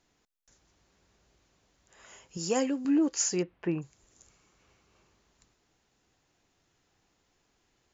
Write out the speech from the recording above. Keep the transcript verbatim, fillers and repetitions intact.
я люблю цветы